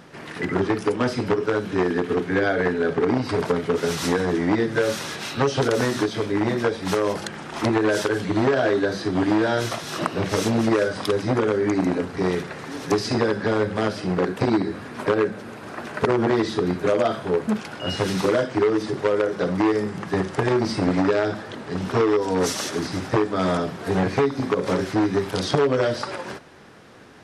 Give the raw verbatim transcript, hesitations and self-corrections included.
El proyecto más importante de Procrear en la provincia en cuanto a cantidad de viviendas, no solamente son viviendas, sino tiene la tranquilidad y la seguridad, las familias que allí van a vivir y los que decidan cada vez más invertir, traer progreso y trabajo a San Nicolás, que hoy se puede hablar también de previsibilidad en todo el sistema energético a partir de estas obras.